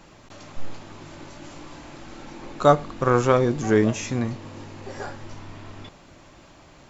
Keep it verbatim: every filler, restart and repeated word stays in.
как рожают женщины